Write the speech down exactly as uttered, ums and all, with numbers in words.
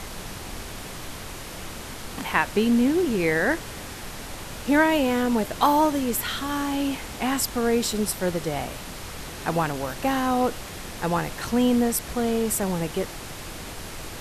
Happy New Year! Here I am with all these high aspirations for the day. I want to work out, I want to clean this place, I want to get